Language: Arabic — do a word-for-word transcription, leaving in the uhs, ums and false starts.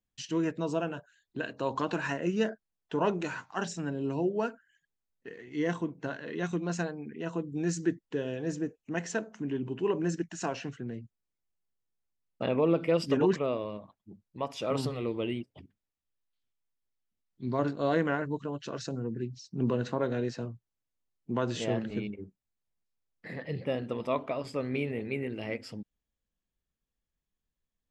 مش وجهة نظر انا، لا التوقعات الحقيقيه ترجح ارسنال اللي هو ياخد ياخد مثلا ياخد نسبه نسبه مكسب من البطوله بنسبه تسعة وعشرين في المية. انا بقول لك يا اسطى يعني هو بكره ماتش مم. ارسنال وباريس. بار... اه ايوه انا عارف بكره ماتش ارسنال وباريس، نبقى نتفرج عليه سوا بعد الشغل كده. يعني انت انت متوقع اصلا مين مين اللي هيكسب؟